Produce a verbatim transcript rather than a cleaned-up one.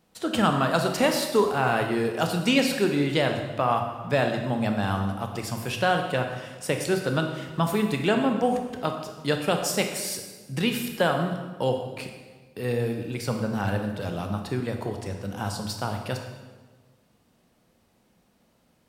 Då kan man, alltså testo är ju, alltså det skulle ju hjälpa väldigt många män att liksom förstärka sexlusten. Men man får ju inte glömma bort att jag tror att sexdriften och eh, liksom den här eventuella naturliga kåtheten är som starkast